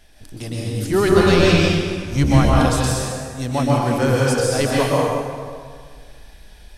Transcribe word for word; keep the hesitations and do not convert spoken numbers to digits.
Again, if you're in the lead, you might just, you might be reversed. They've got